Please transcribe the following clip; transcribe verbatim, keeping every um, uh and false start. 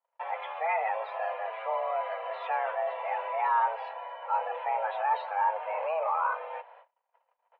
experience the, the food and the service, the ambiance of the famous restaurant, the Mimola.